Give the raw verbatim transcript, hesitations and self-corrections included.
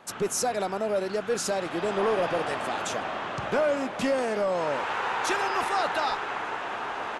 spezzare la manovra degli avversari chiudendo loro la porta in faccia. Del Piero, ce l'hanno fatta!